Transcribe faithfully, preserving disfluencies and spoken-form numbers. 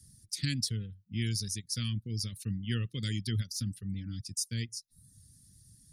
tend to use as examples are from Europe, although you do have some from the United States.